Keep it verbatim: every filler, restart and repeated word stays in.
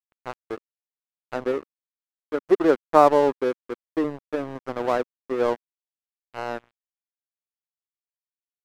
and the, the beauty of travel, the, the seeing things on a wide scale, and